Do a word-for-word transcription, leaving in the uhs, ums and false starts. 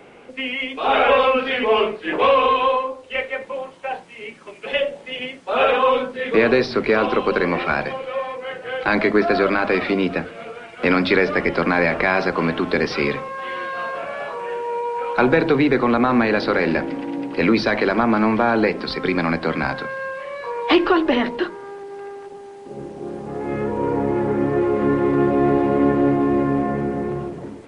E adesso che altro potremo fare? Anche questa giornata è finita e non ci resta che tornare a casa come tutte le sere. Alberto vive con la mamma e la sorella e lui sa che la mamma non va a letto se prima non è tornato. Ecco Alberto.